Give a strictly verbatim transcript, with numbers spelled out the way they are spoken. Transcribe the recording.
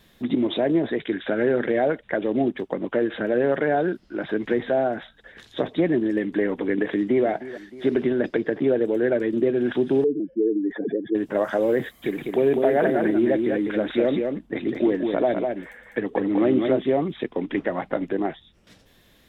últimos años es que el salario real cayó mucho. Cuando cae el salario real, las empresas sostienen el empleo, porque en definitiva siempre tienen la expectativa de volver a vender en el futuro y no quieren deshacerse de trabajadores que les pueden pagar a medida que la inflación les licúe el salario. Pero cuando no hay inflación se complica bastante más.